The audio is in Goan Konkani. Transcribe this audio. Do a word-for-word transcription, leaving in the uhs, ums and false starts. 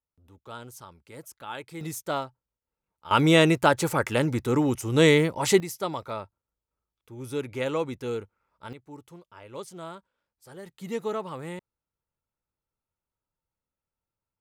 दुकान सामकेंच काळखें दिसता. आमी आनी ताचे फाटल्यान भितर वचूं नये अशें दिसता म्हाका. तूं जर गेलो भितर आनी परतून आयलोच ना जाल्यार कितें करप हावें?